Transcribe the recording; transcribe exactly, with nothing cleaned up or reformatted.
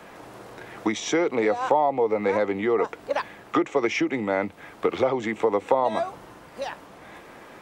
We certainly have far more than they have in Europe. Good for the shooting man, but lousy for the farmer.